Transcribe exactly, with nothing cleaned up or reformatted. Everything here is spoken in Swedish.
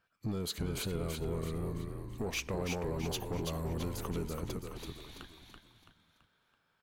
Nu ska vi fira vår årsdag imorgon och skåla och dit gå vidare typ.